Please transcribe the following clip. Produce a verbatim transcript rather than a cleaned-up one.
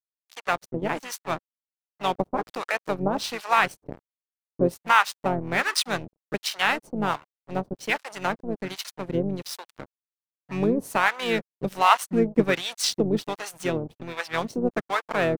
какие-то обстоятельства, но по факту это в нашей власти. То есть наш тайм-менеджмент подчиняется нам. У нас у всех одинаковое количество времени в сутках. Мы сами властны говорить, что мы что-то сделаем, что мы возьмемся за такой проект,